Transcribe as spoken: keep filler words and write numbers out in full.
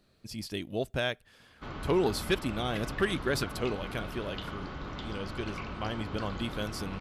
N C State Wolfpack. Total is fifty-nine. That's a pretty aggressive total, I kind of feel like, for, you know, as good as Miami's been on defense. And